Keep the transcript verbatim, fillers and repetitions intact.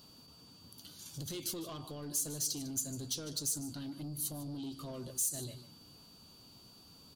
The faithful are called Celestians, and the church is sometimes informally called Cele.